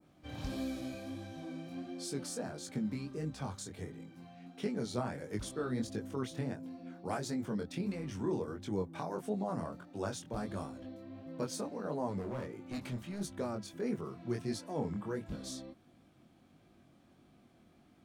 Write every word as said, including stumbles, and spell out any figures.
Success can be intoxicating. King Uzziah experienced it firsthand, rising from a teenage ruler to a powerful monarch blessed by God. But somewhere along the way, he confused God's favor with his own greatness.